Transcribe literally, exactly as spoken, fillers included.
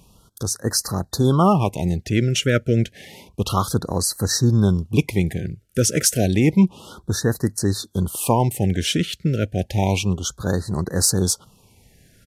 Das Extra-Thema hat einen Themenschwerpunkt, betrachtet aus verschiedenen Blickwinkeln. Das Extra-Leben beschäftigt sich in Form von Geschichten, Reportagen, Gesprächen und Essays